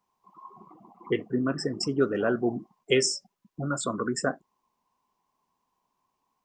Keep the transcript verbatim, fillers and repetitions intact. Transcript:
El primer sencillo del álbum es "Una sonrisa".